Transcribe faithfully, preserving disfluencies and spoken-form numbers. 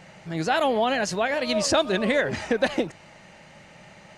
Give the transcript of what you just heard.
He goes, I don't want it. I said, well, I got to give you something here. Thanks.